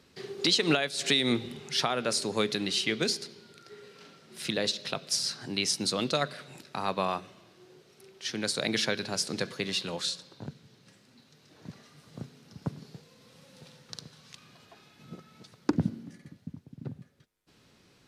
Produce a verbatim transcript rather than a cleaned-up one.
Dich im Livestream, schade, dass du heute nicht hier bist. Vielleicht klappt es nächsten Sonntag, aber schön, dass du eingeschaltet hast und der Predigt laufst.